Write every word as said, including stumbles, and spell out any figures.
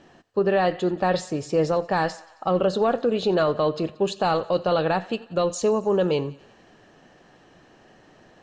Podrà adjuntar-s'hi, si és el cas, el resguard original del gir postal o telegràfic del seu abonament.